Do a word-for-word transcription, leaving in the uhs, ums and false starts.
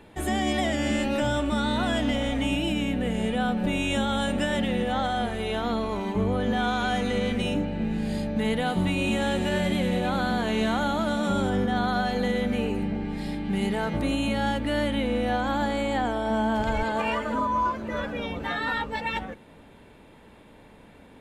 मेरा पिया घर आया लालनी, मेरा पिया घर आया।